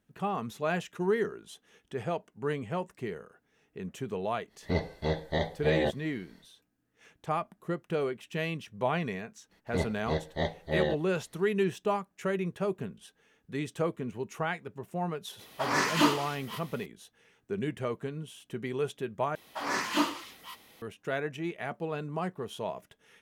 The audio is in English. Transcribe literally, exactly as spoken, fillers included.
com slash careers to help bring healthcare into the light. Today's news. Top crypto exchange Binance has announced it will list three new stock trading tokens. These tokens will track the performance of the underlying companies. The new tokens to be listed by Strategy, Apple, and Microsoft.